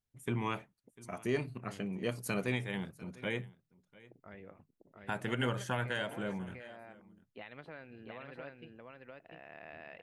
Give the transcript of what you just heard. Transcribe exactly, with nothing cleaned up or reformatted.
فيلم واحد ساعتين عشان ياخد سنتين يتعمل، انت متخيل؟ ايوه ايوه، انا هعتبرني بقول لك برشح لك اي افلام هنا. يعني مثلا لو انا دلوقتي آه